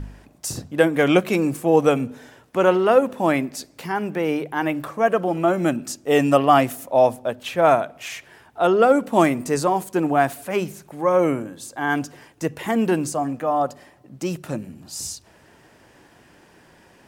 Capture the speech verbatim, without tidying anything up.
You don't go looking for them, but a low point can be an incredible moment in the life of a church. A low point is often where faith grows and dependence on God deepens.